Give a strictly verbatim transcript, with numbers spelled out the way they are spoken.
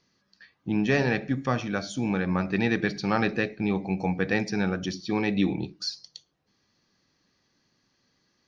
In genere è più facile assumere e mantenere personale tecnico con competenze nella gestione di Unix.